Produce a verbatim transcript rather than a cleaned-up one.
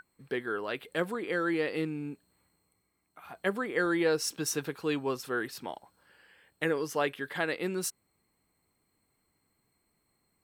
bigger. Like, every area in... Uh, every area specifically was very small. And it was like, you're kind of in this...